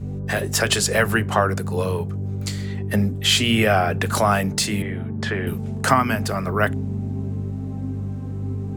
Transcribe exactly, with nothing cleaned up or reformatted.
It touches every part of the globe. And she uh, declined to to comment on the record.